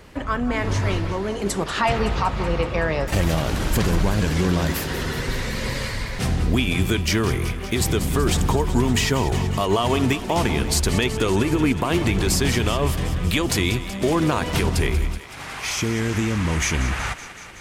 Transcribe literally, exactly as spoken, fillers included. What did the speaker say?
An unmanned train rolling into a highly populated area. Hang on for the ride of your life. We, the Jury, is the first courtroom show allowing the audience to make the legally binding decision of guilty or not guilty. Share the emotion.